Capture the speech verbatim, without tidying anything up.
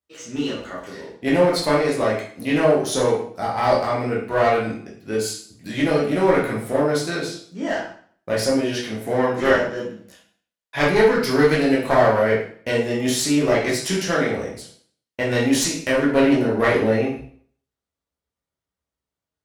makes me uncomfortable. You know what's funny is like, you know, so I, I'm going to broaden this. You know, you know what a conformist is? Yeah. Like somebody just conforms, yeah, right? The, Have you ever driven in a car, right? And then you see like, it's two turning lanes. And then you see everybody in the right lane.